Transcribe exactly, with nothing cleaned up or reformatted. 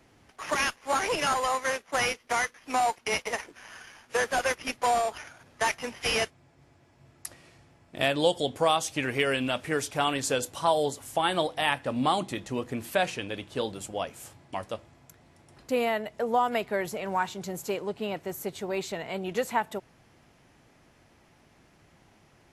crap flying all over the place, dark smoke. It, it, there's other people that can see it. And local prosecutor here in uh, Pierce County says Powell's final act amounted to a confession that he killed his wife. Martha? Dan, lawmakers in Washington state looking at this situation, and you just have to